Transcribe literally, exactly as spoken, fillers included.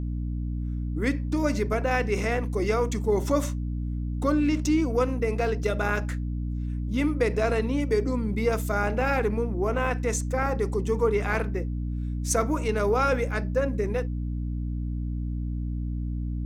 wittoji baɗaɗi hen ko yawti ko fof kolliti wonde ngal jaɓaka. yimɓe daraniɓe ɗum mbiya fandare mum wona teskade ko jogori arde, sabu ina wawi addande neɗɗo